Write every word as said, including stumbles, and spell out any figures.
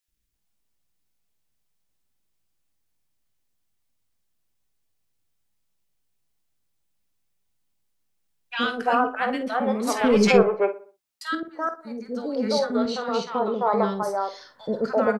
Ya kanki ben de tam onu söyleyecektim. Sosyal medyada o yaşanan şu anlık hayat, o kadar